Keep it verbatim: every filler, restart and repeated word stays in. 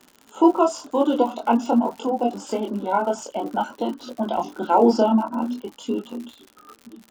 Phokas wurde dort Anfang Oktober desselben Jahres entmachtet und auf grausame Art getötet.